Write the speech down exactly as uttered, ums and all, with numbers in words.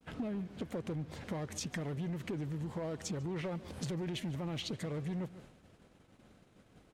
No i to potem po akcji karabinów, kiedy wybuchła akcja Burza, zdobyliśmy dwanaście karabinów.